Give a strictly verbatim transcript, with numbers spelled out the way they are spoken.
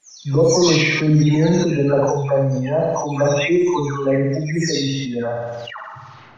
Dopo lo scioglimento della compagnia combattè contro la Repubblica di Siena.